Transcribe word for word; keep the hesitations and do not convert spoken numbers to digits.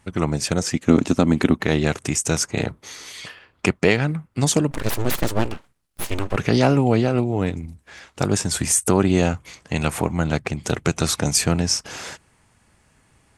Lo que lo mencionas, sí, creo, yo también creo que hay artistas que, que pegan, no solo porque su música es buena, sino porque hay algo, hay algo en, tal vez en su historia, en la forma en la que interpreta sus canciones,